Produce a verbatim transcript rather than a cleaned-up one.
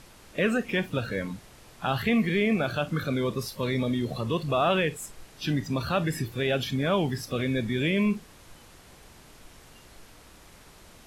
איזה כיף לכם. האחים גרין, אחת מחנויות הספרים המיוחדות בארץ, שמתמחה בספרי יד שנייה ובספרים נדירים,